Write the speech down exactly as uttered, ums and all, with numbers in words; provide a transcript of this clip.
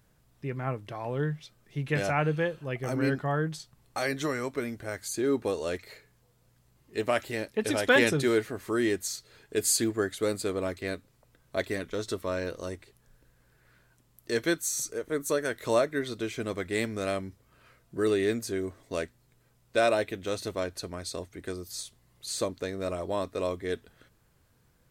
the amount of dollars he gets yeah. out of it, like in I rare mean, cards. I enjoy opening packs too, but like, if I can't, it's if expensive. I can't do it for free, it's it's super expensive, and I can't, I can't justify it. Like, if it's if it's like a collector's edition of a game that I'm really into, like that, I can justify to myself because it's something that I want that I'll get